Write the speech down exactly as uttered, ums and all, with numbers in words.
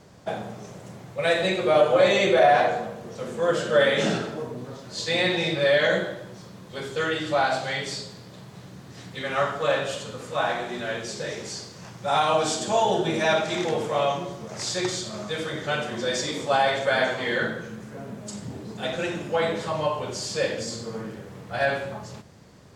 When I think about way back to first grade, standing there with thirty classmates, giving our pledge to the flag of the United States. Now, I was told we have people from six different countries. I see flags back here. I couldn't quite come up with six. I have